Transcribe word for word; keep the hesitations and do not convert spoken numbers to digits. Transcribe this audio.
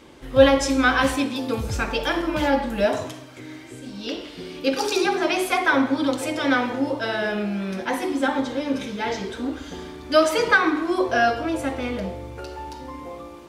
relativement assez vite, donc vous sentez un peu moins la douleur. Essayez. Et pour finir, vous avez cet embout, donc c'est un embout euh, assez bizarre, on dirait un grillage et tout. Donc cet embout, euh, comment il s'appelle?